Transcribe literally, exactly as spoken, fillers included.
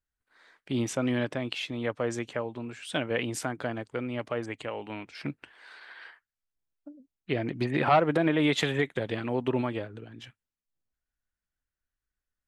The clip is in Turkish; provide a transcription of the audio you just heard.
Bir insanı yöneten kişinin yapay zeka olduğunu düşünsene veya insan kaynaklarının yapay zeka olduğunu düşün. Yani bizi harbiden ele geçirecekler yani o duruma geldi bence.